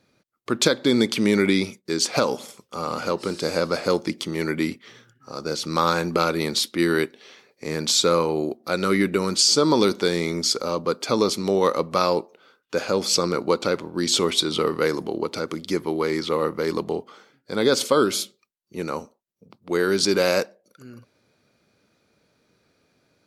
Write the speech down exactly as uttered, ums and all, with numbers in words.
protecting the community is health, uh, helping to have a healthy community uh, that's mind, body, and spirit. And so I know you're doing similar things, uh, but tell us more about the Health Summit. What type of resources are available? What type of giveaways are available? And I guess first, you know, where is it at? Mm.